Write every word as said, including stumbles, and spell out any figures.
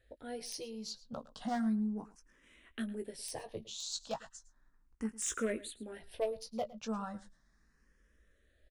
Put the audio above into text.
I seize, not caring what, and with a savage scat that scrapes my throat let drive.